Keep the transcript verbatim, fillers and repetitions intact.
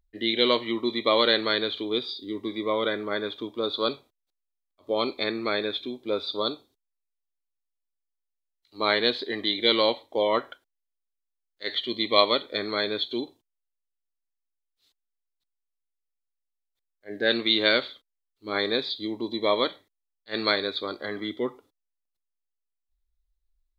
Integral of u to the power n minus two is u to the power n minus two plus one upon n minus two plus one minus integral of cot x to the power n minus two, and then we have minus u to the power n minus one, and we put